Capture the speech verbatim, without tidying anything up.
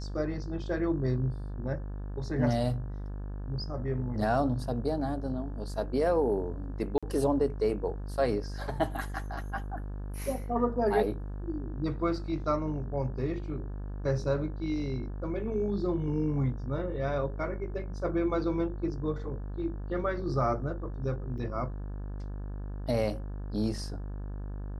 experiência no exterior mesmo, né? Ou seja, é. não sabia muito. Não, não sabia nada, não. Eu sabia o The Books on the Table, só isso. E acaba que a gente, Aí... depois que está num contexto, percebe que também não usam muito, né? É o cara que tem que saber mais ou menos o que eles gostam, que, que é mais usado, né? Para poder aprender rápido. É, isso.